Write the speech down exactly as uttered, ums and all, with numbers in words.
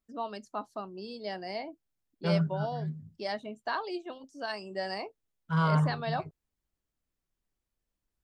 momentos com a família, né? E é bom Aham. que a gente tá ali juntos ainda, né? Essa é a Ah, melhor